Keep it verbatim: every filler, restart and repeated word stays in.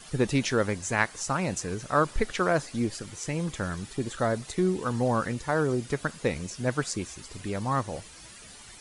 To the teacher of exact sciences, our picturesque use of the same term to describe two or more entirely different things never ceases to be a marvel.